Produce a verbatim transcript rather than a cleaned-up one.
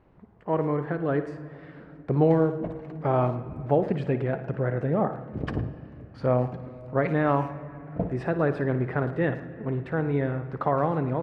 automotive headlights, the more um, voltage they get, the brighter they are. So right now, these headlights are going to be kind of dim. When you turn the uh, the car on in the